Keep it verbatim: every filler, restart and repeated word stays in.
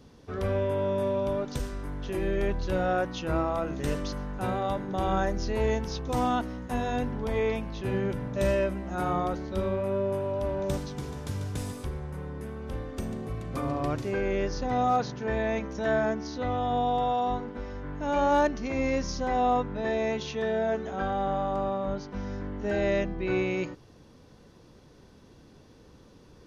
Road to touch our lips, our minds inspire, and wing to heaven our thoughts. God is our strength and song, and His salvation ours. Then be